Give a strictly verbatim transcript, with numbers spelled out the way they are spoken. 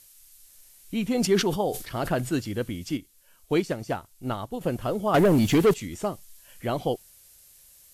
一天结束后，查看自己的笔记，回想下哪部分谈话让你觉得沮丧，然后